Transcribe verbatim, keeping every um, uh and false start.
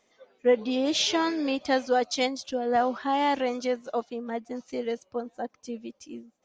Radiation meters were changed to allow higher ranges of emergency response activities.